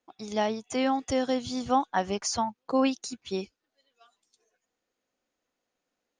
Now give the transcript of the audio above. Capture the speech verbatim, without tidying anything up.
Il a été enterré vivant avec son coéquipier.